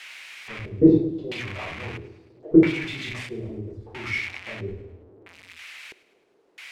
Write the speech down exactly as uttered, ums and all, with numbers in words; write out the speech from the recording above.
Basic change without notice. Quick strategic statement is push and